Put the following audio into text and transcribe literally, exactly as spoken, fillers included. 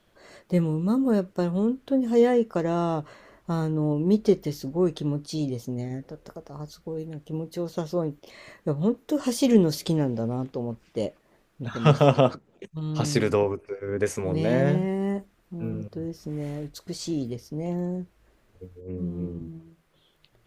でも馬もやっぱり本当に速いから、あの、見ててすごい気持ちいいですね。だった方、あ、すごいな、気持ちよさそうに。いや、本当走るの好きなんだなと思って見てました。う走るん。動物ですもんね。ねえ、うん。本当ですね。美しいですね。うん。